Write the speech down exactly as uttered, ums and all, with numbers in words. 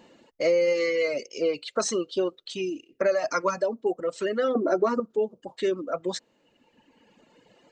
É, é, tipo assim, que eu que para ela aguardar um pouco, né, eu falei: "Não, aguarda um pouco porque a bolsa"